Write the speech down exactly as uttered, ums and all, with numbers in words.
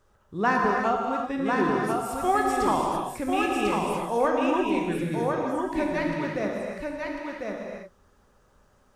Lather up with the news, sports talk, comedians, or movie reviews, or connect with them. Connect with them.